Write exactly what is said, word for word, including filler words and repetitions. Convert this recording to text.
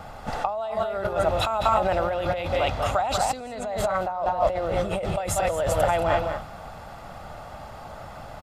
All I heard was a pop and then a really big like crash. As soon as I found out that they were he hit bicyclists, I went.